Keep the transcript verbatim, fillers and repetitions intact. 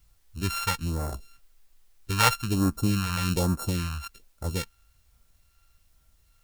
This set me off. The rest of the routine remained unchanged, as it